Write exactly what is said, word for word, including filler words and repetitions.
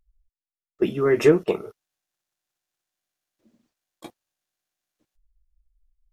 But you are joking.